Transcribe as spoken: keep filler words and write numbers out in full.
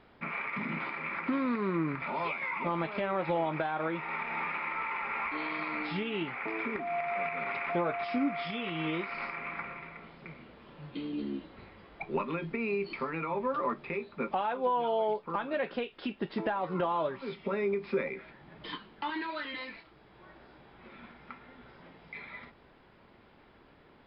Hmm. Oh, my camera's low on battery. G. There are two G's. What'll it be? Turn it over or take the... I will... I'm going to keep the two thousand dollars. Is playing it safe. I know what it is.